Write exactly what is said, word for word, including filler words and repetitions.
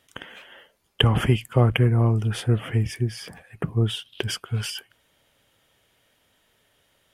Toffee coated all the surfaces; it was disgusting.